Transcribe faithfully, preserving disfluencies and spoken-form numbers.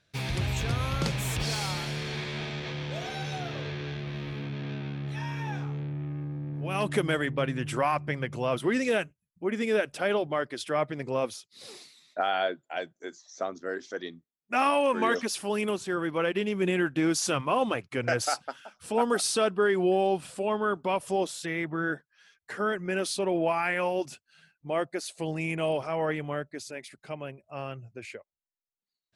Welcome everybody to Dropping the Gloves. What do you think of that? What do you think of that title, Marcus? Dropping the Gloves. Uh, I, it sounds very fitting. No, Marcus Foligno's here, everybody. I didn't even introduce him. Oh my goodness! Former Sudbury Wolf, former Buffalo Sabre, current Minnesota Wild. Marcus Foligno. How are you, Marcus? Thanks for coming on the show.